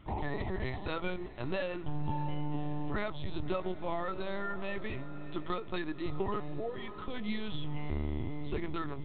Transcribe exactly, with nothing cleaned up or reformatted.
Okay, A seven, and then perhaps use a double bar there, maybe, to play the D chord, or you could use second, third, and